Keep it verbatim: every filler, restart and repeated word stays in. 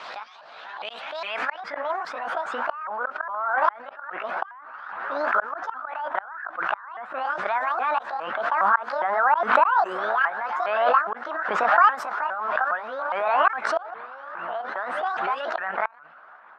Este evento se necesita un grupo grande y con muchas horas de trabajo porque ahora se da la mañana que estamos aquí dando vueltas y a la noche de las últimas que se fueron, se fueron como les digo de la noche. Entonces, nadie quiere entrar.